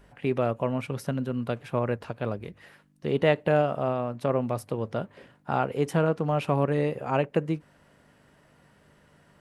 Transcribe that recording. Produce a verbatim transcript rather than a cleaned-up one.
চাকরি বা কর্মসংস্থানের জন্য তাকে শহরে থাকা লাগে। তো এটা একটা আহ, চরম বাস্তবতা। আর এছাড়া তোমার শহরে আরেকটা দিক